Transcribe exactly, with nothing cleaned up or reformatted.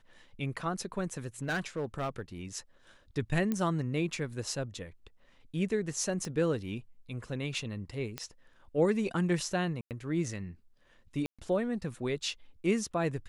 in consequence of its natural properties, depends on the nature of the subject, either the sensibility, inclination and taste, or the understanding and reason, the employment of which is by the